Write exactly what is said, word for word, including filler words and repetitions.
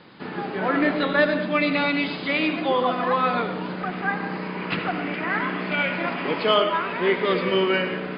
Ordinance eleven twenty-nine is shameful on the road. Watch out, vehicles moving.